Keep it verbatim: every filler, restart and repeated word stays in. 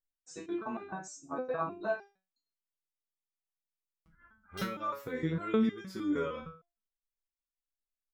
Herzlich willkommen heißen heute Abend live. Hörerfake, hallo liebe Zuhörer.